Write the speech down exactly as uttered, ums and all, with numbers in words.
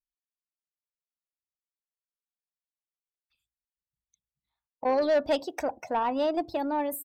Olur. Peki kla- klavye ile piyano arası